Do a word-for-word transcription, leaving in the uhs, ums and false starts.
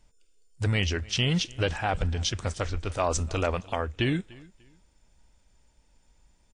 The major change that happened in Ship Constructor two thousand eleven R two